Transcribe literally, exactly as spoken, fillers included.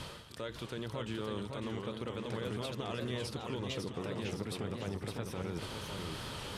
Tak, tutaj nie chodzi tak, tutaj o nie ta nomenklatura, wiadomo, jest ważna, ale nie jest to klucz naszego programu. Tak jest, wróćmy do pani profesor.